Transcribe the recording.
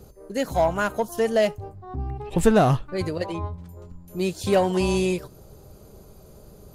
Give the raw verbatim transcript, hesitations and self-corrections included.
ได้ของมาครบเซตเลยครบเซตเหรอเฮ้ยถือว่าดีมีเคียวมี